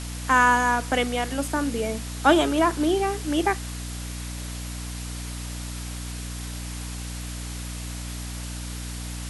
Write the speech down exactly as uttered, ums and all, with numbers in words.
a premiarlos también. Oye, mira, mira, mira.